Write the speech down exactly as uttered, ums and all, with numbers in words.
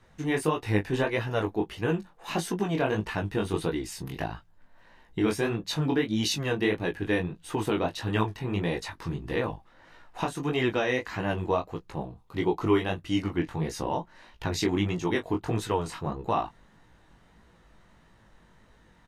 중에서 대표작의 하나로 꼽히는 화수분이라는 단편소설이 있습니다. 이것은 천구백이십 년대에 발표된 소설가 전영택님의 작품인데요. 화수분 일가의 가난과 고통, 그리고 그로 인한 비극을 통해서 당시 우리 민족의 고통스러운 상황과